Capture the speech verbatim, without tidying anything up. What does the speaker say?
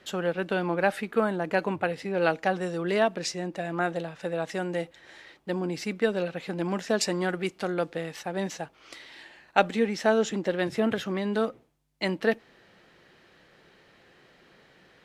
sobre el reto demográfico, en la que ha comparecido el alcalde de Ulea, presidente además de la Federación de, de Municipios de la región de Murcia, el señor Víctor López Abenza. Ha priorizado su intervención resumiendo en tres